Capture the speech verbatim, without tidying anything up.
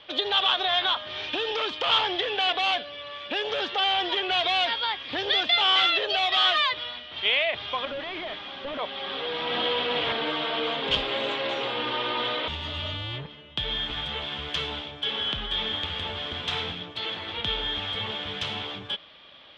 जिंदाबाद रहेगा। हिंदुस्तान जिंदाबाद, हिंदुस्तान जिंदाबाद, हिंदुस्तान जिंदाबाद। ए पकड़ो रे, पकड़ो।